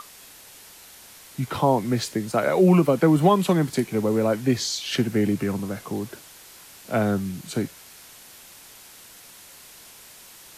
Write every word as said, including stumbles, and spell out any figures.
you can't miss things. Like all of us, there was one song in particular where we were like, this should really be on the record. Um, so